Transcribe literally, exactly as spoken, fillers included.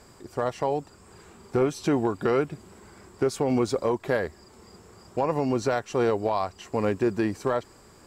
threshold. Those two were good. This one was okay. One of them was actually a watch when I did the threshold.